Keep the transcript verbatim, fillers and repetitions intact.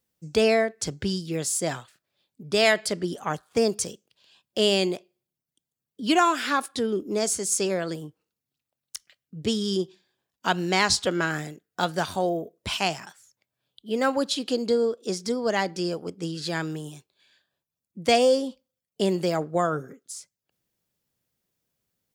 Dare to be yourself. Dare to be authentic. And you don't have to necessarily be a mastermind of the whole path. You know what you can do is do what I did with these young men. They, in their words,